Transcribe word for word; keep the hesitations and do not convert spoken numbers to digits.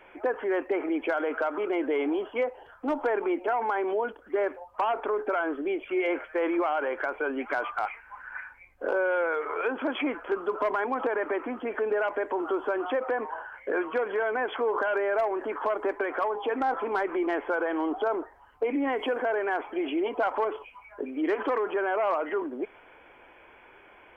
Unitățile tehnice ale cabinei de emisie nu permiteau mai mult de patru transmisii exterioare, ca să zic așa. În sfârșit, după mai multe repetiții, când era pe punctul să începem, George Ionescu, care era un tip foarte precaut, ce n-ar fi mai bine să renunțăm? Ei bine, cel care ne-a sprijinit a fost directorul general adjunct